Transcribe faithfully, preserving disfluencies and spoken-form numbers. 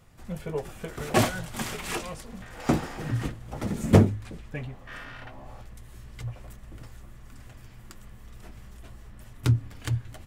If it'll fit right there, that'd be awesome. Thank you.